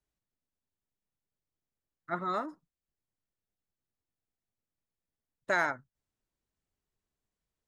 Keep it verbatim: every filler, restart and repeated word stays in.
Aham, tá.